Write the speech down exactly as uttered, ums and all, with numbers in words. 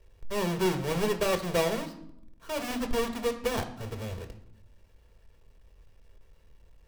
And the one hundred thousand dollars? How do you propose to get that? I demanded.